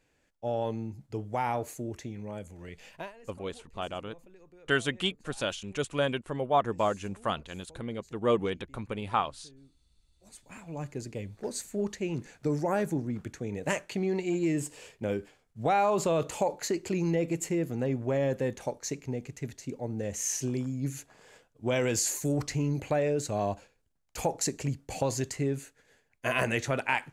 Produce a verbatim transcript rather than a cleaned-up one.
on the WoW fourteen rivalry. A voice replied out of it. There's a geek procession just landed from a water barge in front and is coming up the roadway to Company House. What's WoW like as a game? What's fourteen? The rivalry between it. That community is, you know, WoWs are toxically negative and they wear their toxic negativity on their sleeve, whereas fourteen players are toxically positive and they try to act